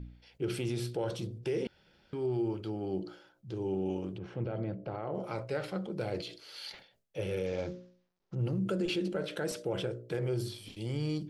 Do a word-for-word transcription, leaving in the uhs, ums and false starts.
Eu fiz esporte desde do, do, do, do fundamental até a faculdade. É, nunca deixei de praticar esporte até meus vinte,